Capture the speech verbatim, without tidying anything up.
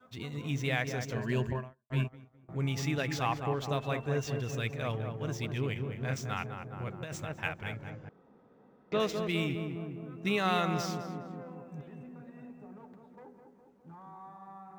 easy access to real pornography. When you see like softcore stuff like this, you're just like, oh, what is he doing? That's not what. That's not happening. It's supposed to be Theon's